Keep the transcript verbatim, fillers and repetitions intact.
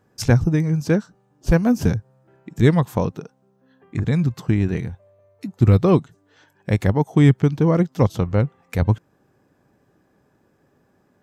slechte dingen zeg, zijn mensen. Iedereen maakt fouten. Iedereen doet goede dingen. Ik doe dat ook. Ik heb ook goede punten waar ik trots op ben. Ik heb ook